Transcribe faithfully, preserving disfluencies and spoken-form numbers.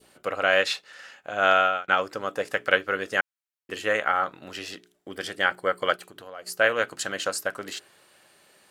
prohraješ uh, na automatech, tak pravděpodobně tě nějak držej a můžeš udržet nějakou jako laťku toho lifestylu, jako přemýšlel jsi takhle, když